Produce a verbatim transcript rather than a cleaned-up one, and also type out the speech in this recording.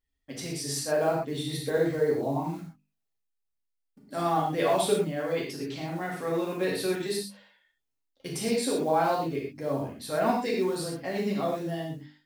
It takes the setup is just very, very long. Um, they also narrate to the camera for a little bit, so it just it takes a while to get going, so I don't think it was, like, anything other than